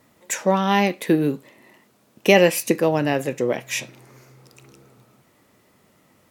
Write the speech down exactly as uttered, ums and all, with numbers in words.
try to get us to go another direction.